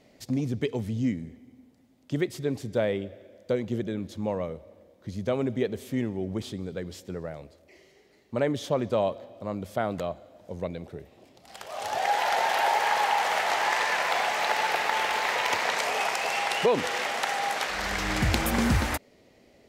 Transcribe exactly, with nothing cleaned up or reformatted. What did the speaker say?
It needs a bit of you. Give it to them today, don't give it to them tomorrow, because you don't want to be at the funeral wishing that they were still around. My name is Charlie Dark, and I'm the founder of Run Dem Crew. Boom.